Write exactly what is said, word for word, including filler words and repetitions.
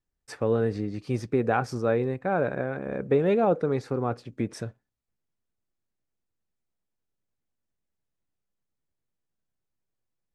Você falando de, de quinze pedaços aí, né? Cara, é, é bem legal também esse formato de pizza.